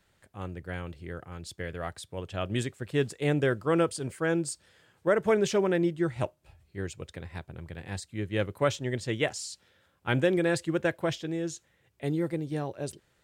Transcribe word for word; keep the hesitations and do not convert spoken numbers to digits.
on the ground here on Spare the Rock, Spoil the Child, music for kids and their grown-ups and friends. We're at a point in the show when I need your help. Here's what's going to happen. I'm going to ask you if you have a question. You're going to say yes. I'm then going to ask you what that question is, and you're going to yell as